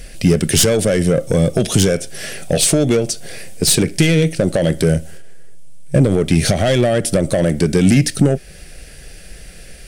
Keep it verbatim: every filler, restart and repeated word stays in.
Die heb ik er zelf even uh, opgezet als voorbeeld. Dat selecteer ik, dan kan ik de... En dan wordt die gehighlight, dan kan ik de delete knop